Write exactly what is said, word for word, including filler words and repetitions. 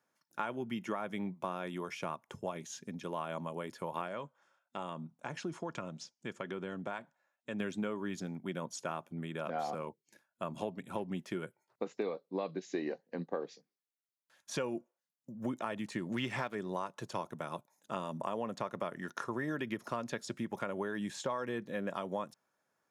I will be driving by your shop twice in July on my way to Ohio. Um, actually, four times if I go there and back. And there's no reason we don't stop and meet up. No. So um, hold me hold me to it. Let's do it. Love to see you in person. So we, I do too. We have a lot to talk about. Um, I want to talk about your career to give context to people, kind of where you started. And I want